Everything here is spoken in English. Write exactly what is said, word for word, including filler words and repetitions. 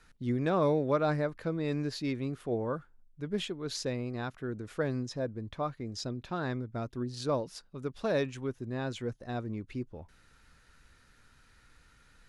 You know what I have come in this evening for," the bishop was saying after the friends had been talking some time about the results of the pledge with the Nazareth Avenue people.